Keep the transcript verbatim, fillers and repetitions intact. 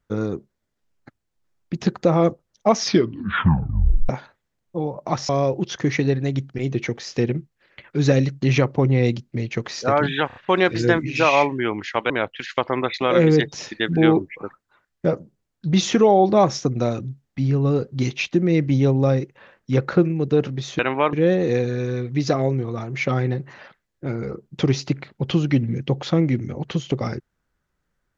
Ee, Bir tık daha Asya. Ah, O Asya uç köşelerine gitmeyi de çok isterim. Özellikle Japonya'ya gitmeyi çok Ya isterim. Japonya bizden Ee, vize ş- almıyormuş haberim ya. Türk vatandaşları vizesiz evet, bu gidebiliyormuşlar. ya, bir süre oldu aslında. Bir yılı geçti mi? Bir yıla yakın mıdır bir Senin var mı? süre? Ee, vize almıyorlarmış aynen. Ee, Turistik otuz gün mü? doksan gün mü? otuzdu galiba.